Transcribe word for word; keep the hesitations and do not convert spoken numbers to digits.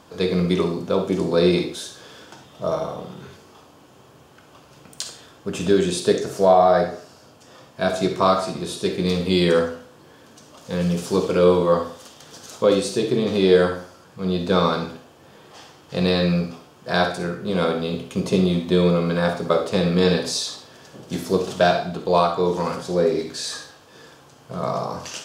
They're gonna be the they'll be the legs. Um, what you do is you stick the fly. After you epoxy, you stick it in here, and then you flip it over. Well, you stick it in here when you're done, and then after, you know, you continue doing them, and after about ten minutes, you flip the, bat, the block over on its legs. Uh,